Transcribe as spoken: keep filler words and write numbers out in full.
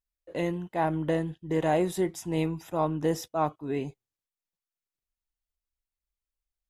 in Camden derives its name from this parkway.